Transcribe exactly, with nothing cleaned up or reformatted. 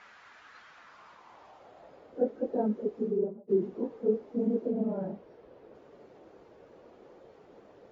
Только там потерял, и кукол не понимает.